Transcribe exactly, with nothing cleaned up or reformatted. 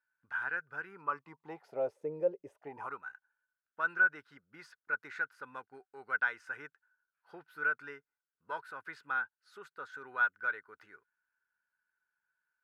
भारतभरि मल्टिप्लेक्स र सिंगल स्क्रिनहरूमा पन्ध्रदेखि बीस प्रतिशतसम्मको ओगटाइसहित खुबसुरतले बक्स अफिसमा सुस्त सुरुवात गरेको थियो।